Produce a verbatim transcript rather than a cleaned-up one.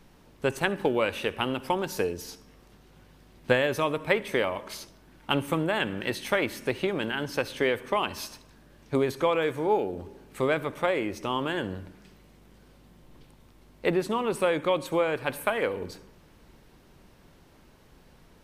the temple worship and the promises. Theirs are the patriarchs, and from them is traced the human ancestry of Christ, who is God over all, forever praised. Amen. It is not as though God's word had failed.